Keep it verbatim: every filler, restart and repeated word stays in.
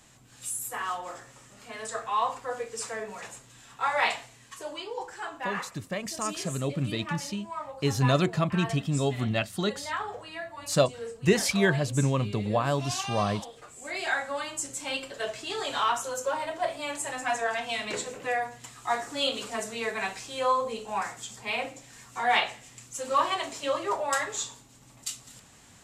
sour. Okay, those are all perfect describing words. All right, so we will come back. Folks, do Fang Stocks have an open vacancy? More, we'll is another company taking over Netflix? Now what we are going so to do is we this year has been one of the wildest rides. We are going to take the peeling off, so let's go ahead and put hand sanitizer on my hand and make sure that they are clean because we are going to peel the orange, okay? All right, so go ahead and peel your orange.